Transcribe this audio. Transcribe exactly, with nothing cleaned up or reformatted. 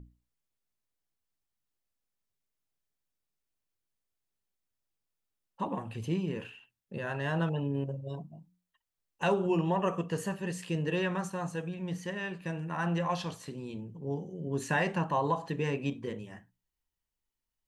طبعا كتير. يعني انا من اول مره كنت اسافر اسكندريه مثلا على سبيل المثال كان عندي عشر سنين، و- وساعتها تعلقت بيها جدا يعني.